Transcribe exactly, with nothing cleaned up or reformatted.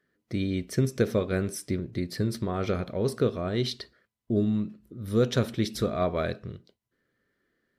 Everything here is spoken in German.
Die Zinsdifferenz, die, die Zinsmarge hat ausgereicht, um wirtschaftlich zu arbeiten.